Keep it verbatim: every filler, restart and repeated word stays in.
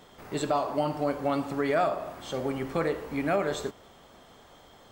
is about one point one three zero. So when you put it, you notice that